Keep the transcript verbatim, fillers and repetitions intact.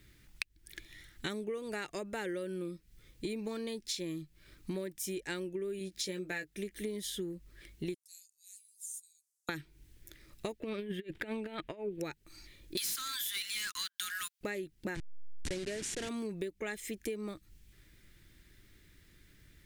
Anglonga obalonu imone tien moti anglo itien ba kliklinsu likawa okunzwe kangan owa isonzwelie odolokpa ikpa senge sramu bekula fitema